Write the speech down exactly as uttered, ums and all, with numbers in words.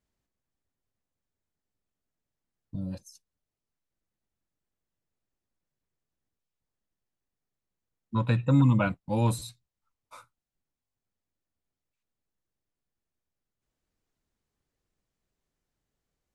Evet. Not ettim bunu ben. Oğuz.